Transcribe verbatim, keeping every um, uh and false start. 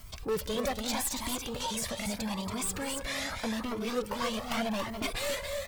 We've gained up just a bit in case we're gonna do any whispering, or maybe really quiet anime.